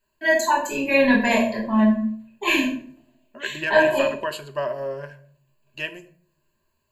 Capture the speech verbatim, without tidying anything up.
I'm going to talk to you here in a bit, Devon. All right, do you have okay. any final questions about uh, gaming?